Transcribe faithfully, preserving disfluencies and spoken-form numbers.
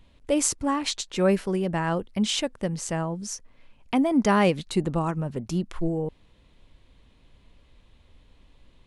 They splashed joyfully about and shook themselves, and then dived to the bottom of a deep pool.